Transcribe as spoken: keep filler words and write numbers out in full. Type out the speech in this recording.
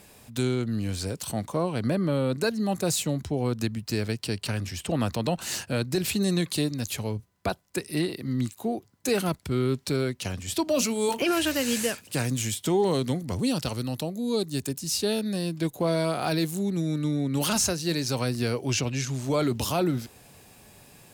de mieux-être encore et même euh, d'alimentation pour euh, débuter avec Karine Justeau. En attendant, euh, Delphine Hennequet, naturopathe et mycothérapeute. Karine Justeau, bonjour. Et bonjour David. Karine Justeau, euh, donc bah oui, intervenante en goût, diététicienne. Et de quoi allez-vous nous, nous, nous rassasier les oreilles aujourd'hui? Je vous vois le bras levé.